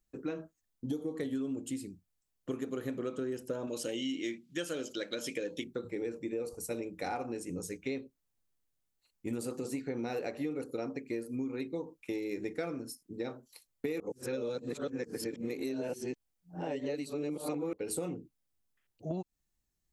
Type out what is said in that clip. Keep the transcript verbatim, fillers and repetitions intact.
plan, yo creo que ayudó muchísimo. Porque, por ejemplo, el otro día estábamos ahí, eh, ya sabes, la clásica de TikTok que ves videos que salen carnes y no sé qué. Y nosotros, hijo de madre, aquí hay un restaurante que es muy rico que de carnes, ¿ya? Pero el Arizona es una persona.